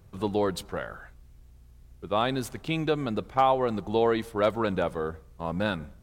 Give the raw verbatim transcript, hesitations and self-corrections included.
of the Lord's Prayer. For thine is the kingdom and the power and the glory forever and ever. Amen.